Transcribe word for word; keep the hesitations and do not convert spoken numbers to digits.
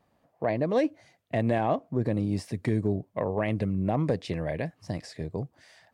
randomly. And now we're going to use the Google random number generator. Thanks, Google.